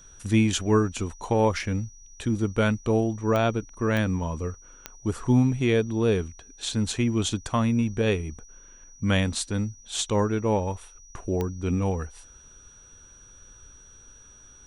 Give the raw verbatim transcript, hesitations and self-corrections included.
These words of caution to the bent old rabbit grandmother with whom he had lived since he was a tiny babe, Manston started off toward the north.